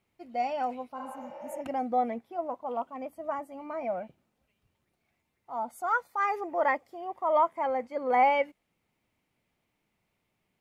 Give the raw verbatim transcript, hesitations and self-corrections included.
ideia, eu vou fazer essa grandona aqui, eu vou colocar nesse vasinho maior. Ó, só faz um buraquinho, coloca ela de leve.